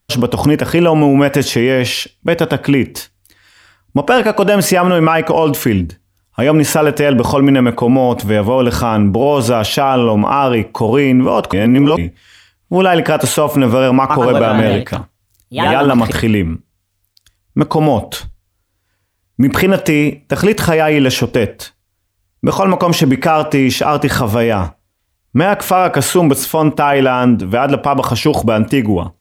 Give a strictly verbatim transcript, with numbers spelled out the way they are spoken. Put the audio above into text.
בתוכנית הכי לא מאומתת שיש, בית התקליט. בפרק הקודם סיימנו עם מייק אולדפילד. היום ניסה לטייל בכל מיני מקומות ויבואו לכאן ברוזה, שלום, אריק, קורין ועוד קוראים לא. ואולי לקראת הסוף נברר מה קורה באמריקה. יאללה מתחילים. מקומות. מבחינתי, תכלית חיי היא לשוטט. בכל מקום שביקרתי השארתי חוויה. מהכפר הקסום בצפון תאילנד ועד לפאב החשוך באנטיגואה.